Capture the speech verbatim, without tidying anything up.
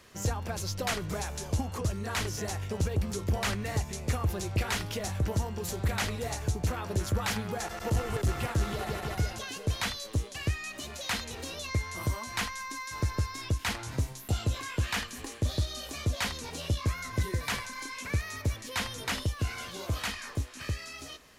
Out past the start of rap, who couldn't knowledge that? Don't beg you to pardon that. Confident copycat, but humble, so copy that. With Providence, watch me rap, but hold where it got me at.